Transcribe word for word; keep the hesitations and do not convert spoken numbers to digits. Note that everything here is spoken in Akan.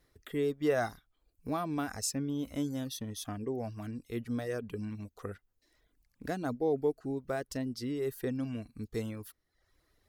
kakra bi a wɔamma asɛm yi anya nsunsuando wɔ wɔn adwumayɛ do no mu kor. Ghana bɔɔl bɔkuo baatan G A F no mu mpanyinfo